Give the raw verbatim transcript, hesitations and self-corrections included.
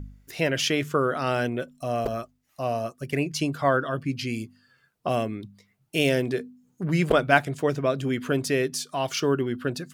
Hannah Schaefer on uh, uh, like an eighteen card R P G. Um, and we've went back and forth about, do we print it offshore? Do we print it